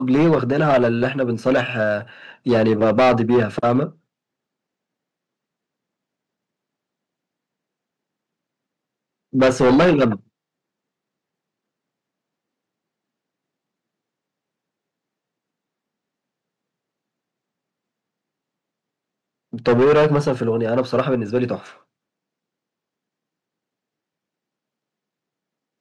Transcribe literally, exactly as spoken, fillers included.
ليه واخدينها على اللي إحنا بنصالح آه، يعني ب بعض بيها فاهمة؟ بس والله لمّا طب إيه رأيك مثلًا في الأغنية؟ أنا بصراحة بالنسبة لي تحفة.